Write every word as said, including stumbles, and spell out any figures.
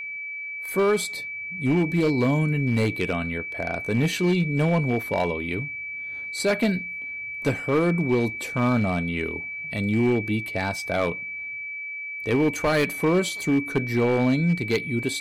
First, you will be alone and naked on your path. Initially, no one will follow you. Second, the herd will turn on you, and you will be cast out. They will try at first through cajoling to get you to